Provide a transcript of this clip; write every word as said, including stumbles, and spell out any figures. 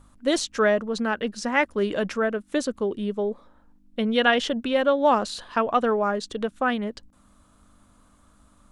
This dread was not exactly a dread of physical evil, and yet I should be at a loss how otherwise to define it.